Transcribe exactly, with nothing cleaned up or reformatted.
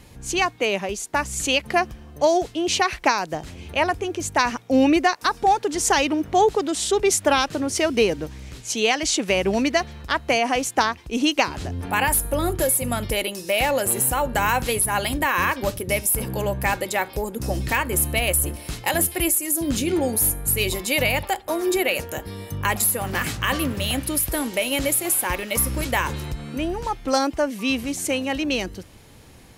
Se a terra está seca ou encharcada, ela tem que estar úmida a ponto de sair um pouco do substrato no seu dedo. Se ela estiver úmida, a terra está irrigada. Para as plantas se manterem belas e saudáveis, além da água que deve ser colocada de acordo com cada espécie, elas precisam de luz, seja direta ou indireta. Adicionar alimentos também é necessário nesse cuidado. Nenhuma planta vive sem alimento.